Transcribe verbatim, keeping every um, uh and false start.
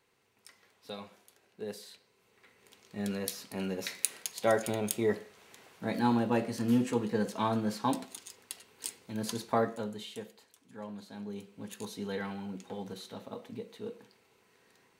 So this and this and this. Star cam here. Right now my bike is in neutral because it's on this hump. And this is part of the shift drum assembly, which we'll see later on when we pull this stuff out to get to it.